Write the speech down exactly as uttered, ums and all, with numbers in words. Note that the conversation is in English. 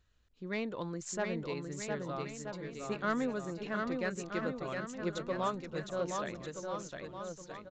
He reigned only seven days in Tirzah. The army was encamped against Gibbethon, which belonged to the Philistines.